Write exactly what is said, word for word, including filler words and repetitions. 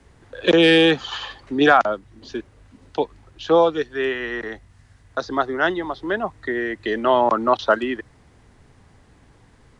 Eh, mirá, se, po, yo desde hace más de un año más o menos que, que no, no salí de